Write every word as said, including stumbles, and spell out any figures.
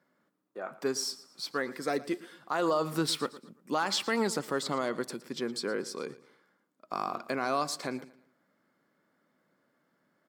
Yeah. This spring, because I do, I love the spring. Last spring is the first time I ever took the gym seriously, uh, and I lost ten.